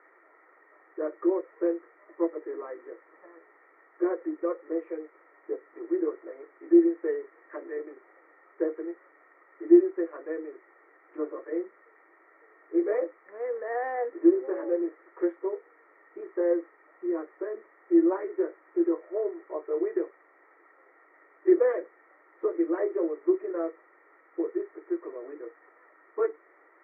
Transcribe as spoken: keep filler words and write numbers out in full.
that God sent Prophet Elijah. God did not mention the, the widow's name. He didn't say her name is Stephanie. He didn't say her name is Josephine. Amen? Amen. He didn't say her name is Crystal. He says he has sent Elijah to the home of a widow. Amen. So Elijah was looking out for this particular widow. But